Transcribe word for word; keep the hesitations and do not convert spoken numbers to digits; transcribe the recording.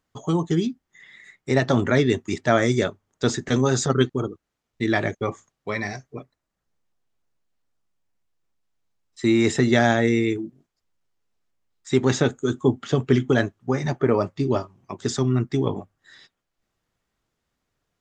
juego que vi era Tomb Raider y estaba ella. Entonces tengo esos recuerdos de Lara Croft. Buena. Buena. Sí, esa ya es. Sí, pues esas es co- son películas buenas, pero antiguas, aunque son antiguas. Po.